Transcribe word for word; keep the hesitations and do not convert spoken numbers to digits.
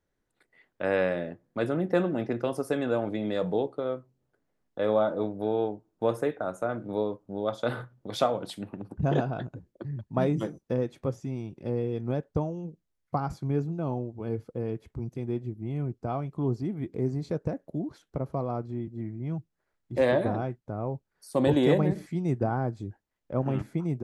É, mas eu não entendo muito, então se você me der um vinho meia boca, eu, eu vou, vou aceitar, sabe? Vou, vou achar, vou achar ótimo. Mas, é, tipo assim, é, não é tão fácil mesmo, não. É, é, tipo, entender de vinho e tal. Inclusive, existe até curso para falar de, de vinho, É, estudar e tal. Porque é sommelier, uma né? infinidade, é uma Hum. infinidade.